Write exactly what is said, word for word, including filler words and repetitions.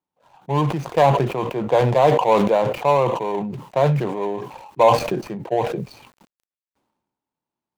moved its capital to Gangaikonda, Tarapur, Thanjavur lost its importance.